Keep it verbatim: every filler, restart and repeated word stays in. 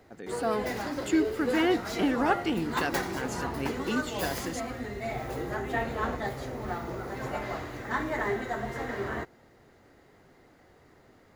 So, to prevent interrupting each other constantly, each justice